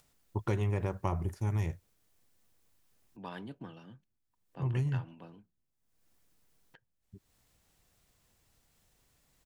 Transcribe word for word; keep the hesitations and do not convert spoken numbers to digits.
Bukannya nggak ada pabrik sana ya? Banyak malah Oh pabrik banyak. tambang.